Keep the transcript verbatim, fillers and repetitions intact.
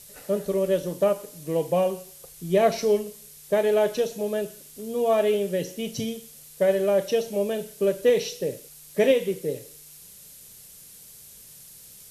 într-un rezultat global, Iașiul, care la acest moment nu are investiții, care la acest moment plătește credite